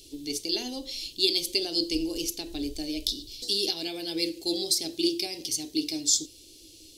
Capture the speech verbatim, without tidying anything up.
de este lado y en este lado tengo esta paleta de aquí. Y ahora van a ver cómo se aplican, que se aplican súper